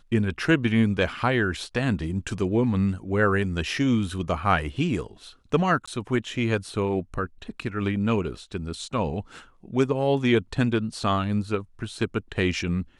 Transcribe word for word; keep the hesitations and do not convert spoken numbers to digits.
in attributing the higher standing to the woman wearing the shoes with the high heels, the marks of which he had so particularly noticed in the snow, with all the attendant signs of precipitation